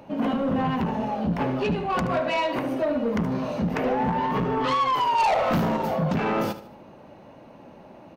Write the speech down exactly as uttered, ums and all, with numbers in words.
Alright. Give me one more band in Stone.